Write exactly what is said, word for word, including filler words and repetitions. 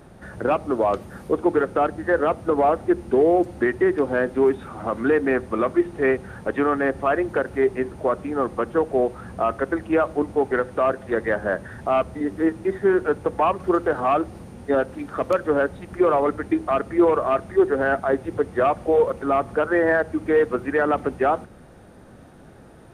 रब नवाज, उसको गिरफ्तार कीजिए। रब नवाज के दो बेटे जो हैं, जो इस हमले में मुलविस थे, जिन्होंने फायरिंग करके इन ख्वातीन और बच्चों को कत्ल किया, उनको गिरफ्तार किया गया है। इस तमाम सूरत हाल की खबर जो है सीपी और रावलपिंडी आरपीओ और आरपीओ जो है आईजी पंजाब को इत्तलात कर रहे हैं, क्योंकि वजीर आला पंजाब